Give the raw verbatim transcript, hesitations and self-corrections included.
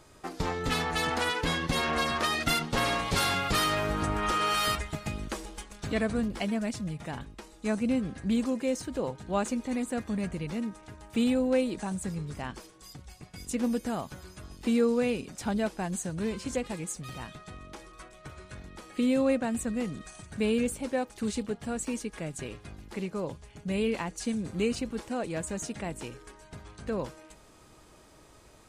여러분 안녕하십니까? 여기는 미국의 수도 워싱턴에서 보내드리는 브이오에이 방송입니다. 지금부터 브이오에이 저녁 방송을 시작하겠습니다. 브이오에이 방송은 매일 새벽 두 시부터 세 시까지, 그리고 매일 아침 네 시부터 여섯 시까지, 또